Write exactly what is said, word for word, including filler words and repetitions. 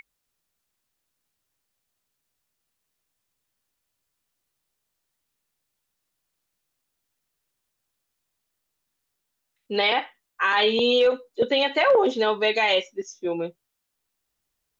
Né? Aí eu, eu tenho até hoje, né, o V H S desse filme.